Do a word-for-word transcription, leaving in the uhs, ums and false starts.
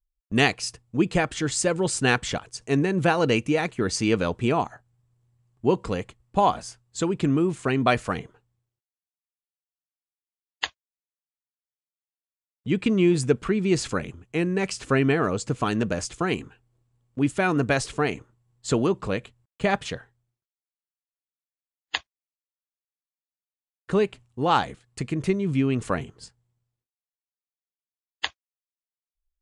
Next, we capture several snapshots and then validate the accuracy of L P R. We'll click Pause so we can move frame by frame. You can use the previous frame and next frame arrows to find the best frame. We found the best frame, so we'll click Capture. Click Live to continue viewing frames.